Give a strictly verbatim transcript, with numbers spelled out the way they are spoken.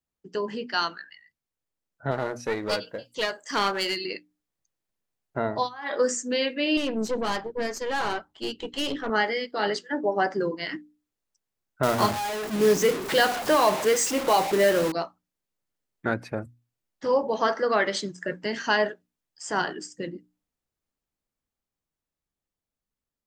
दो ही काम है मेरे। हाँ हाँ सही बात है। क्लब था मेरे लिए। हाँ और उसमें भी मुझे बाद में पता चला कि क्योंकि हमारे कॉलेज में ना बहुत लोग हैं हाँ हाँ। और म्यूजिक क्लब तो ऑब्वियसली पॉपुलर होगा, अच्छा तो बहुत लोग ऑडिशंस करते हैं हर साल उसके लिए।